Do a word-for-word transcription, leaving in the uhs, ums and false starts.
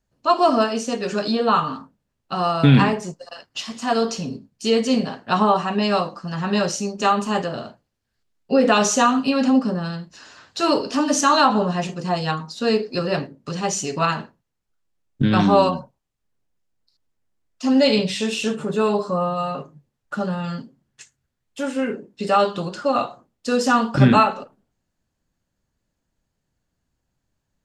包括和一些比如说伊朗、呃埃嗯，及的菜菜都挺接近的，然后还没有可能还没有新疆菜的味道香，因为他们可能就他们的香料和我们还是不太一样，所以有点不太习惯。然嗯，后他们的饮食食谱就和可能就是比较独特，就像 嗯。kebab。